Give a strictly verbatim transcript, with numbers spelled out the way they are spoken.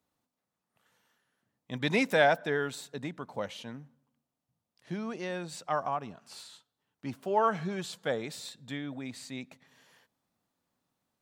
And beneath that, there's a deeper question. Who is our audience? Before whose face do we seek